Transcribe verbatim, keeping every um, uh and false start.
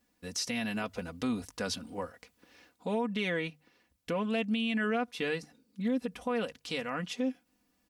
that standing up in a booth doesn't work. Oh, dearie, don't let me interrupt you. You're the toilet kid, aren't you?